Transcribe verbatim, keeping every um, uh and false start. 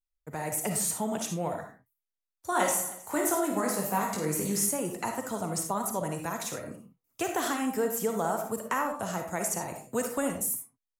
bags, and so much more. Plus, Quince only works with factories that use safe, ethical, and responsible manufacturing. Get the high-end goods you'll love without the high price tag with Quince.